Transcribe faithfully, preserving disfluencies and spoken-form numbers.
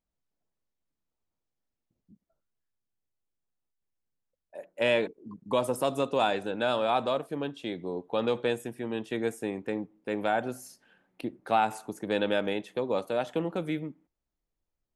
É, gosta só dos atuais, né? Não, eu adoro filme antigo. Quando eu penso em filme antigo, assim, tem, tem vários que- clássicos que vêm na minha mente que eu gosto. Eu acho que eu nunca vi.